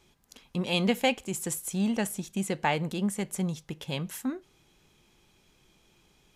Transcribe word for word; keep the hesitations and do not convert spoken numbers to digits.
Im Endeffekt ist das Ziel, dass sich diese beiden Gegensätze nicht bekämpfen,